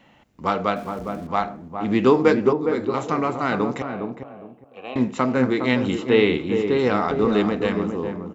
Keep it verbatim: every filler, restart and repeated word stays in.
But but but but but if you don't back don't back last time last time I don't care I don't care. And then sometimes weekend he stay he stay ah I don't limit them also.